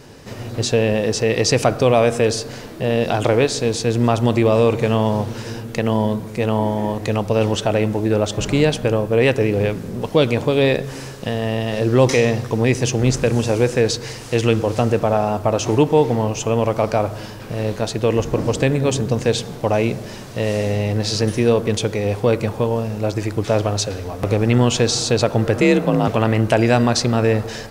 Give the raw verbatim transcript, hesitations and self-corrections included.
Ese, ese, ese factor a veces eh, al revés es, es más motivador que no, que, no, que, no, que no poder buscar ahí un poquito las cosquillas, pero, pero ya te digo, juegue quien juegue, eh, el bloque, como dice su míster muchas veces, es lo importante para, para su grupo, como solemos recalcar eh, casi todos los cuerpos técnicos, entonces por ahí, eh, en ese sentido, pienso que juegue quien juegue, las dificultades van a ser igual. Lo que venimos es, es a competir con la, con la mentalidad máxima de,